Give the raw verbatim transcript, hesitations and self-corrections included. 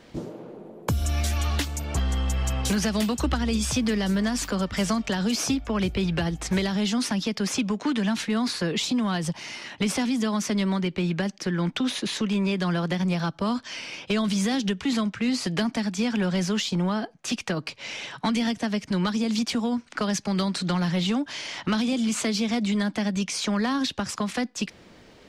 Nous avons beaucoup parlé ici de la menace que représente la Russie pour les pays baltes, mais la région s'inquiète aussi beaucoup de l'influence chinoise. Les services de renseignement des pays baltes l'ont tous souligné dans leur dernier rapport et envisagent de plus en plus d'interdire le réseau chinois TikTok. En direct avec nous, Marielle Vituro, correspondante dans la région. Marielle, il s'agirait d'une interdiction large parce qu'en fait TikTok